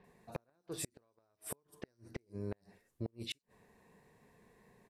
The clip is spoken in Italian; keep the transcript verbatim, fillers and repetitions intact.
L'apparato si trova a Forte Antenne, municipio